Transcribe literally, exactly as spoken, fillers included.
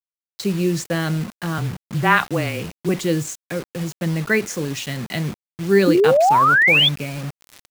to use them um, that way, which is uh, has been a great solution and really ups our reporting game.